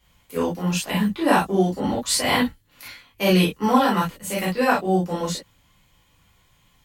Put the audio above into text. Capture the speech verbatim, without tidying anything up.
uupumusta ihan työuupumukseen. Eli molemmat sekä työuupumus